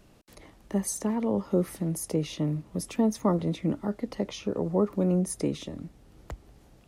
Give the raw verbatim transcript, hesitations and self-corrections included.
The Stadelhofen station was transformed into an Architecture Award-winning station.